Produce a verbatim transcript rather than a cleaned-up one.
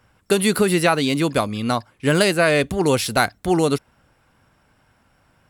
根据科学家的研究表明呢，人类在部落时代，部落的